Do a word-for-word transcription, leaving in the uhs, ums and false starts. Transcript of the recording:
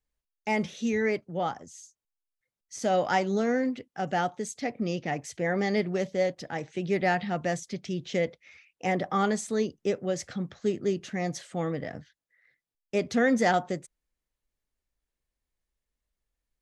And here it was. So I learned about this technique. I experimented with it. I figured out how best to teach it. And honestly, it was completely transformative. It turns out that